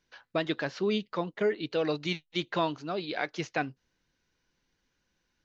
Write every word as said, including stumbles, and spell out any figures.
Banjo-Kazooie, Conker y todos los Diddy Kongs, ¿no? Y aquí están.